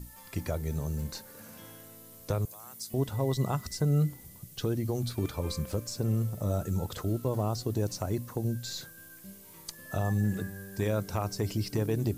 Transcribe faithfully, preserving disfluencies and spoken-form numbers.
gegangen. Und dann war zweitausendachtzehn, Entschuldigung, zweitausendvierzehn, äh, im Oktober war so der Zeitpunkt, ähm, der tatsächlich der Wendepunkt